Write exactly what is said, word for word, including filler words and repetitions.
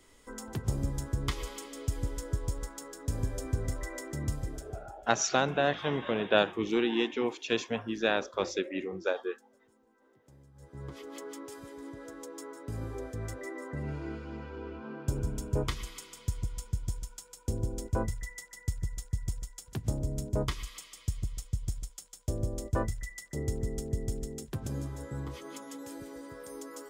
اصلا درک نمی‌کنی در حضور یه جفت چشم هیزه از کاسه بیرون زده.